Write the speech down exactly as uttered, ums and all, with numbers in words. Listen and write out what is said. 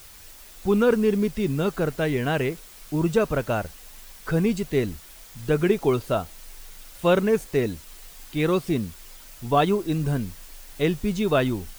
पुनर्निर्मिती न करता येणारे ऊर्जा प्रकार खनिज तेल, दगडी कोळसा, फर्नेस तेल, केरोसिन, वायू इंधन, एलपीजी वायू